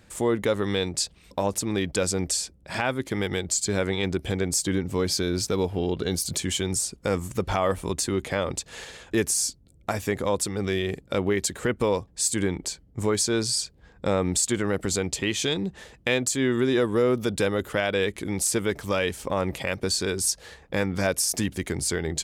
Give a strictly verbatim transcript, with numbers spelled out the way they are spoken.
Ford government ultimately doesn't have a commitment to having independent student voices that will hold institutions of the powerful to account. It's, I think, ultimately a way to cripple student voices, um, student representation, and to really erode the democratic and civic life on campuses. And that's deeply concerning to